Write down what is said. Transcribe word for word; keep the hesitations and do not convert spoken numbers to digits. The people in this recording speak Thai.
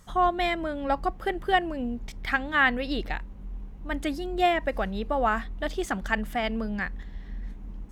พ่อแม่มึงแล้วก็เพื่อนๆมึงทั้งงานไว้อีกอ่ะมันจะยิ่งแย่ไปกว่านี้ปะวะแล้วที่สำคัญแฟนมึงอ่ะ